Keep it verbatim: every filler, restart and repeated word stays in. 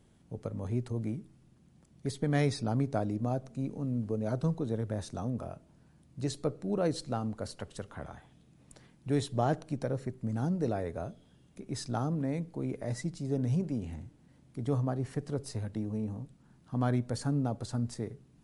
ऊपर मोहित होगी। इसमें मैं इस्लामी तालीमात की उन बुनियादों को ज़रा बहस लाऊंगा जिस पर पूरा इस्लाम का स्ट्रक्चर खड़ा है, जो इस बात की तरफ इत्मीनान दिलाएगा कि इस्लाम ने कोई ऐसी चीज़ें नहीं दी हैं कि जो हमारी फितरत से हटी हुई हों, हमारी पसंद नापसंद से